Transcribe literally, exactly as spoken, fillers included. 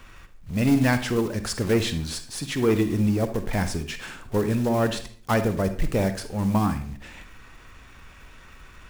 Many natural excavations situated in the upper passage were enlarged either by pickaxe or mine.